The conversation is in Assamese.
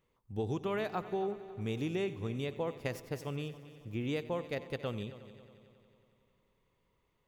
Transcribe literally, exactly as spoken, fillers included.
বহুতৰে আকৌ মেলিলেই ঘৈণীয়েকৰ খেচখেচনি গিৰিয়েকৰ কেটকেটনি